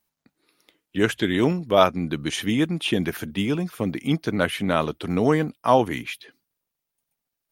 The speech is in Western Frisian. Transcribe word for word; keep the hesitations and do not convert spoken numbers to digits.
Justerjûn waarden de beswieren tsjin de ferdieling fan de ynternasjonale toernooien ôfwiisd.